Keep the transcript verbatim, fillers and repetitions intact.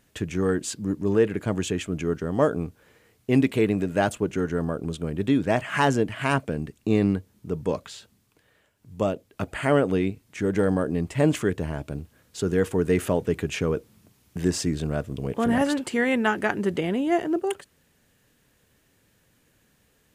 to George, related a conversation with George R. R. Martin, indicating that that's what George R. R. Martin was going to do. That hasn't happened in the books. But apparently George R. R. Martin intends for it to happen, so therefore they felt they could show it this season rather than wait well, for next. Well, and hasn't Tyrion not gotten to Dany yet in the books?